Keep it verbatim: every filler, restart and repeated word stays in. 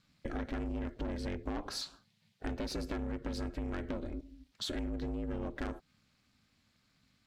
The icon here plays a box, and this is then representing my building. So in the new lookup,